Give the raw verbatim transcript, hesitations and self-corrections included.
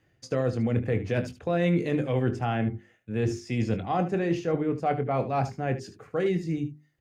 Stars and Winnipeg Jets playing in overtime this season. On today's show, we will talk about last night's crazy